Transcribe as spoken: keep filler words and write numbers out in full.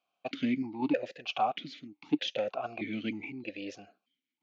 In den Verträgen wurde auf den Status von Drittstaatangehörigen hingewiesen.